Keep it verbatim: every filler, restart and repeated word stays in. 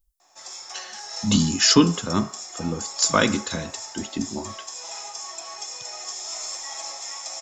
Die Schunter verläuft zweigeteilt durch den Ort.